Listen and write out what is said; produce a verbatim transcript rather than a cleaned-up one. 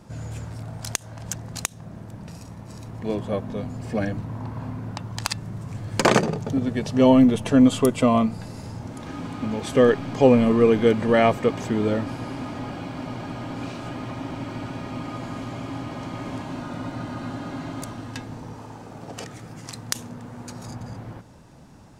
blows out the flame. As soon as it gets going, just turn the switch on and we'll start pulling a really good draft up through there.